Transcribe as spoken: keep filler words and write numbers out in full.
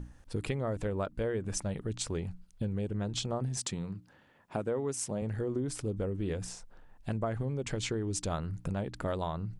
So King Arthur let bury this knight richly, and made a mention on his tomb how there was slain Herluce le Bervius, and by whom the treachery was done, the knight Garlon,